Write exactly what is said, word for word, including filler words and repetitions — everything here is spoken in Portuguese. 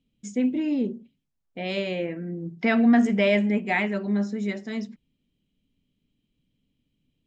sempre é, tem algumas ideias legais, algumas sugestões.